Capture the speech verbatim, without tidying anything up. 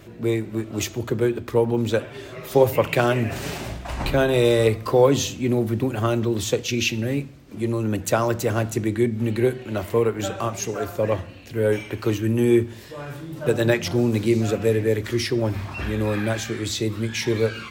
We, we we spoke about the problems that Forfar can can uh, cause. You know, if we don't handle the situation right. You know, the mentality had to be good in the group, and I thought it was absolutely thorough throughout, because we knew that the next goal in the game was a very, very crucial one. You know, and that's what we said. Make sure that